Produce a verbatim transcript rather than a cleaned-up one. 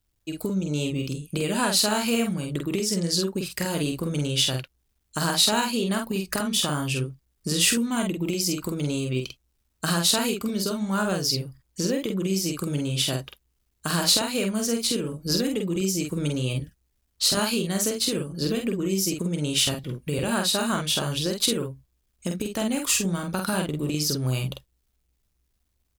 ikumi n'ibiri rero aha shaaha emwe diguri zine zikuhika ahari ikumi n'ishatu aha shaaha ina kuhika mushanju zishuma diguri ikumi n'ibiri aha shaaha ikumi z'omu mwabazyo zibe diguri ikumi n'ishatu aha shaaha emwe z'ekiro zibe diguri ikumi n'ina shaaha ina z'ekiro zibe diguri ikumi n'ishatu rero aha shaaha mushanju z'ekiro empita nekushuma mpaka aha diguri mwenda.